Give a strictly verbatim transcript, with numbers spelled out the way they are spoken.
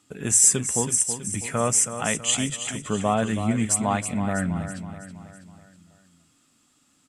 is simplest because I cheat to provide a Unix-like environment.